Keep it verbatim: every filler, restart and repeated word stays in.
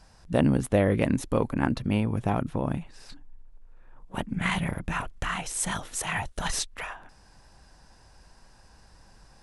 Then was there again spoken unto me without voice, What matter about thyself, Zarathustra?